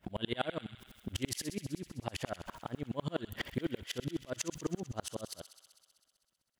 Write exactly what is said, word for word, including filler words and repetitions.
मलयाळम, जेसरी द्वीप भाषा आणि महल ह्यो लक्षद्वीपाच्यो प्रमुख भासो आसात.